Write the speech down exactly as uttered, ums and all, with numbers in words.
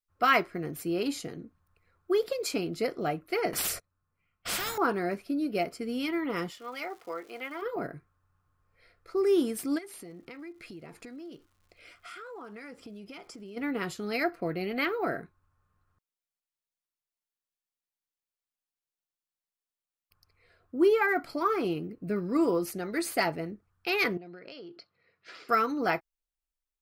by pronunciation, we can change it like this. How on earth can you get to the international airport in an hour? Please listen and repeat after me. How on earth can you get to the international airport in an hour? We are applying the rules number seven and number eight from lecture